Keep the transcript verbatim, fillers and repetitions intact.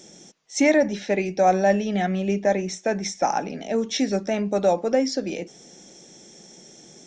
Si era riferito alla linea militarista di Stalin e ucciso tempo dopo dai sovietici.